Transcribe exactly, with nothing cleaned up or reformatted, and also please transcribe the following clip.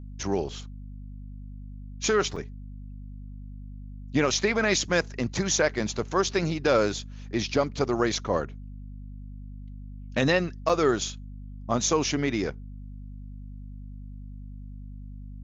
It's rules. Seriously. You know, Stephen A. Smith, in two seconds, the first thing he does is jump to the race card. And then others on social media